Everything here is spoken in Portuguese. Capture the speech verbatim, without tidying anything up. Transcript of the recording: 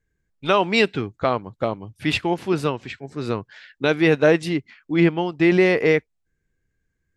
Não, minto. Calma, calma. Fiz confusão, fiz confusão. Na verdade, o irmão dele é, é